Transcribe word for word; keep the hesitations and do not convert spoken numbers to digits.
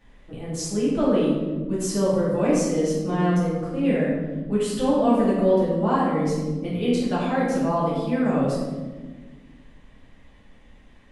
and sleepily, with silver voices, mild and clear, which stole over the golden waters and into the hearts of all the heroes.